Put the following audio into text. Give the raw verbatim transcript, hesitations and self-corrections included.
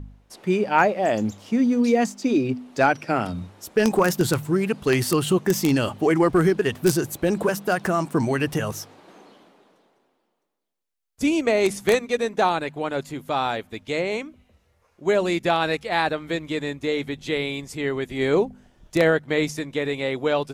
P I N Q U E S T dot com. SpinQuest is a free-to-play social casino. Void where prohibited. Visit spin quest dot com for more details. Team Ace, Vingan and Donick, one oh two point five The Game. Willie Donick, Adam Vingan, and David Janes here with you. Derek Mason getting a Will